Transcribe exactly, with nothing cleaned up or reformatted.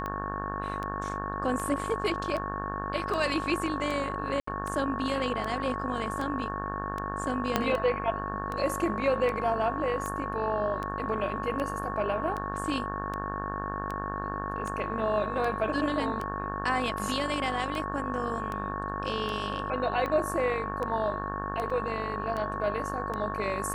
con C, es que es como difícil de, de... Son biodegradables, es como de zombie. Son biodegradables. Biodegra- es que biodegradable es tipo... Bueno, ¿entiendes esta palabra? Sí. Es que no, no me parece no como... Ent- ah, ya. Biodegradable es cuando... Eh... Cuando algo se... como... algo de la naturaleza como que se